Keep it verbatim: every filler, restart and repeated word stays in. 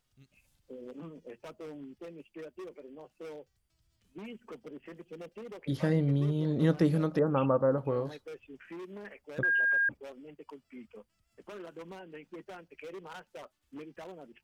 Eh, è stato un tema ispirativo per il nostro disco per il semplice motivo che Hija de mil, io non ti dico, non ti dico nada para los juegos. Mai perso un film e quello ci ha particolarmente colpito. E poi la domanda inquietante che è rimasta meritava una risposta.